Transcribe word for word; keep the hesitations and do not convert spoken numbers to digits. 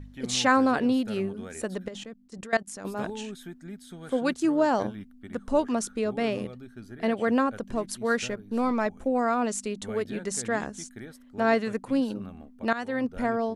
It shall not need you, said the bishop, to dread so much. For wit you well, the Pope must be obeyed, and it were not the Pope's worship, nor my poor honesty to wit you distressed, neither the Queen, neither in peril,